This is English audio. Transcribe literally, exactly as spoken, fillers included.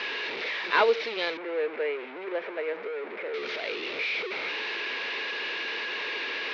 I was too young to do it, but you let somebody else do it because, like,